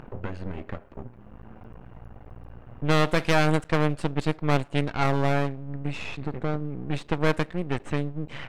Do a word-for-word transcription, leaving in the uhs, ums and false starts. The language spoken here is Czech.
bez make-upu. No, tak já hnedka vím, co by řekl Martin, ale když to, tam, když to bude takový decentní,